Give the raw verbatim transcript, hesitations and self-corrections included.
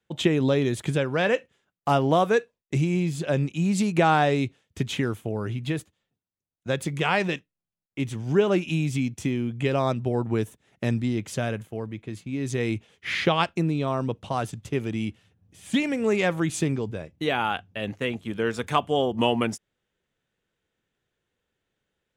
Dolce latest because I read it. I love it. He's an easy guy to cheer for. He just, that's a guy that it's really easy to get on board with and be excited for because he is a shot in the arm of positivity seemingly every single day. Yeah, and thank you. There's a couple moments